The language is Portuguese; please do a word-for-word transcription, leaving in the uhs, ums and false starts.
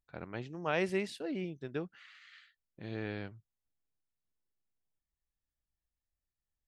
cara. Mas no mais é isso aí, entendeu? É,